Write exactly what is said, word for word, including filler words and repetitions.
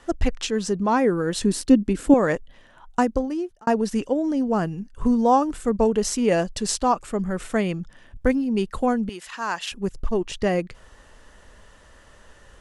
the picture's admirers who stood before it, I believed I was the only one who longed for Boadicea to stalk from her frame, bringing me corned beef hash with poached egg.